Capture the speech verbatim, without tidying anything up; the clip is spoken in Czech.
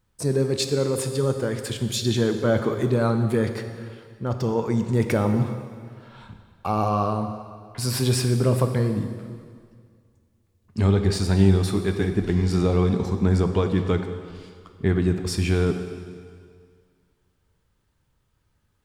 jde ve dvaceti čtyřech letech, což mi přijde, že je úplně jako ideální věk na to jít někam. A myslím si, že si vybral fakt nejlíp. No tak jestli za něj jsou i ty, ty peníze zároveň ochotný zaplatit, tak je vidět asi, že